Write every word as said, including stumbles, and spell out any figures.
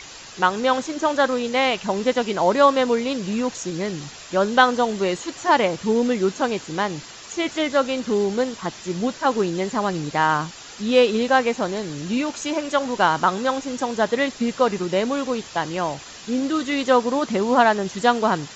망명 신청자로 인해 경제적인 어려움에 몰린 뉴욕시는 연방정부에 수차례 도움을 요청했지만 실질적인 도움은 받지 못하고 있는 상황입니다. 이에 일각에서는 뉴욕시 행정부가 망명 신청자들을 길거리로 내몰고 있다며 인도주의적으로 대우하라는 주장과 함께